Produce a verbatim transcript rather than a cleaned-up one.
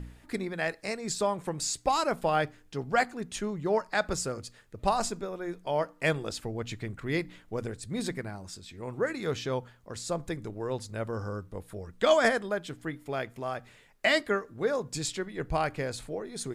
You can even add any song from Spotify directly to your episodes. The possibilities are endless for what you can create, whether it's music analysis, your own radio show, or something the world's never heard before. Go ahead and let your freak flag fly. Anchor will distribute your podcast for you, so